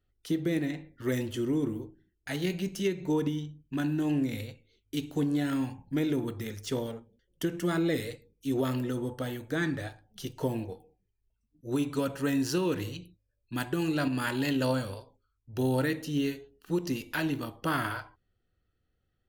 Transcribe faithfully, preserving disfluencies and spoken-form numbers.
ki bene Rwenzururu aye gitye godi ma nonge i kunyao me lobo del col tutwalle i wang lobo pa Uganda ki Congo. Wi got Rwenzori madong lamalle loyo bore tye puti alip apar